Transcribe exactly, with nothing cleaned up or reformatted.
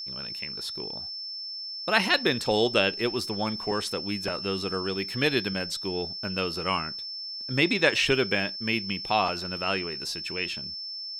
when it came to school. But I had been told that it was the one course that weeds out those that are really committed to med school and those that aren't. Maybe that should have been made me pause and evaluate the situation.